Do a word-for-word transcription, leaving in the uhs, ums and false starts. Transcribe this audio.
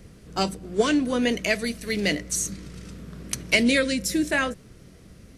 of one woman every three minutes, and nearly two thousand